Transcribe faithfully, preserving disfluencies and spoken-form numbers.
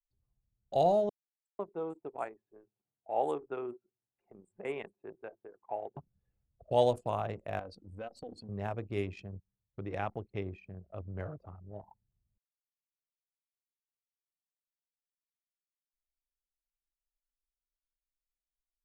All of those devices, all of those conveyances that they're called, qualify as vessels in navigation for the application of maritime law.